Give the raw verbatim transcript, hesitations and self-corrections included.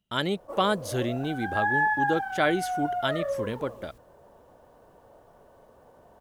आनीक पांच झरींनी विभागून उदक चाळीस फूट आनीक फुडें पडटा.